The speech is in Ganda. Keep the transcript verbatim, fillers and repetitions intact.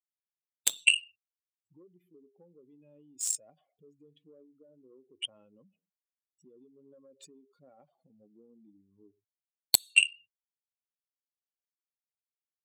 Godfrey Lukonga Binayisa, Pulezidenti wa Uganda owokutaano, yali munnamateeka omugondirivu.